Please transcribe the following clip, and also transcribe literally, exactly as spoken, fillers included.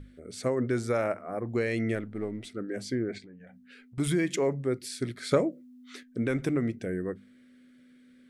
ሰው እንደዛ አርጎ ያኛል ብሎም ስለሚያስብ ይመስለኛል ብዙ የጮህበት ስልክ ሰው እንደንተ ነው የሚታየው በቃ